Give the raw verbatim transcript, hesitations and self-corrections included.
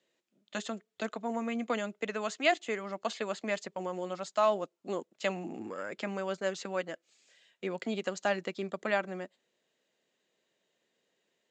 То есть он только, по-моему, я не понял, он перед его смертью или уже после его смерти, по-моему, он уже стал вот, ну, тем, кем мы его знаем сегодня. Его книги там стали такими популярными.